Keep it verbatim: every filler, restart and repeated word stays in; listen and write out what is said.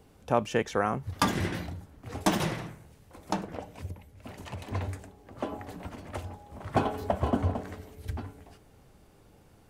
tub shakes around.